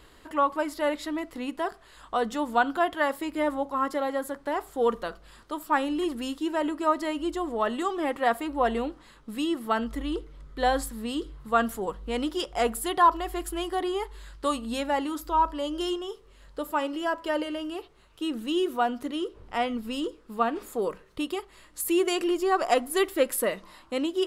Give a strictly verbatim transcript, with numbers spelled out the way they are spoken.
Clockwise direction में three तक, और जो वन का ट्रैफिक है वो कहाँ चला जा सकता है, फोर तक। तो फाइनली वी की वैल्यू क्या हो जाएगी, जो वॉल्यूम है traffic volume we one three plus we one four, यानी कि एग्जिट आपने फिक्स नहीं करी है तो ये वैल्यूज़ तो आप लेंगे ही नहीं। तो फाइनली आप क्या ले लेंगे कि we one three and we one four, ठीक है। सी देख लीजिए, अब एग्जिट फिक्स है, यानी कि